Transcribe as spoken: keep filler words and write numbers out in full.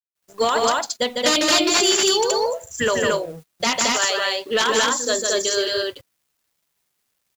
got the tendency to flow. That's why glass is considered